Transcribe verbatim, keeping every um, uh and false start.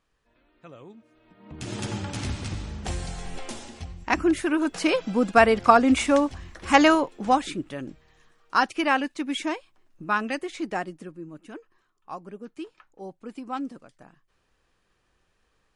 এখন শুরু হচ্ছে বুধবারের কল-ইন শো হ্যালো ওয়াশিংটন। আজকের আলোচ্য বিষয় বাংলাদেশের দারিদ্র্য বিমোচন, অগ্রগতি ও প্রতিবন্ধকতা।